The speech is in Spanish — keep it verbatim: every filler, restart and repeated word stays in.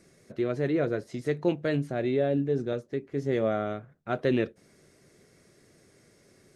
alternativa sería, o sea, sí se compensaría el desgaste que se va a tener